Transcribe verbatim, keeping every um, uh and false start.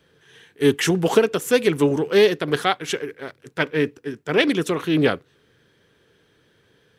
כשהוא בוחר את הסגל והוא רואה את המחאה, את הרמי לצורך העניין,